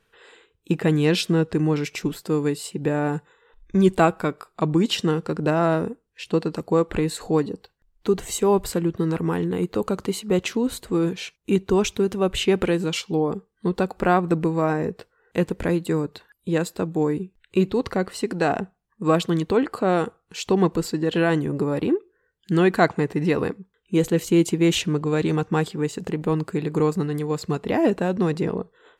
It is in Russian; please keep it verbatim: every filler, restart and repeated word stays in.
И, конечно, ты можешь чувствовать себя не так, как обычно, когда что-то такое происходит. Тут все абсолютно нормально. И то, как ты себя чувствуешь, и то, что это вообще произошло. Ну, так правда бывает. Это пройдет. Я с тобой. И тут, как всегда, важно не только, что мы по содержанию говорим, но и как мы это делаем. Если все эти вещи мы говорим, отмахиваясь от ребенка или грозно на него смотря, это одно дело.